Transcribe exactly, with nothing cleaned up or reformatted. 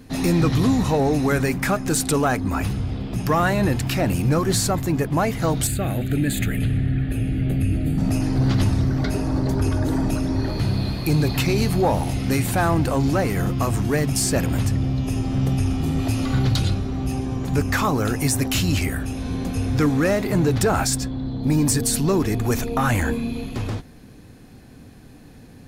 In the blue hole where they cut the stalagmite, Brian and Kenny notice something that might help solve the mystery. In the cave wall, they found a layer of red sediment. The color is the key here. The red in the dust means it's loaded with iron.